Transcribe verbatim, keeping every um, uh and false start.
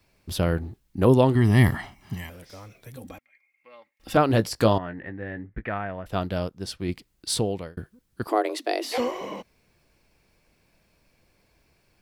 are no longer there. Yeah, they're gone. They go back. Well, Fountainhead's gone, and then Beguile, I found out this week, sold our recording space.